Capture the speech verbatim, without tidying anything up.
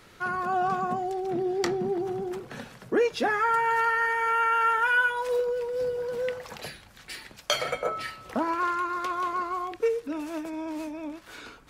Reach out. I'll be there.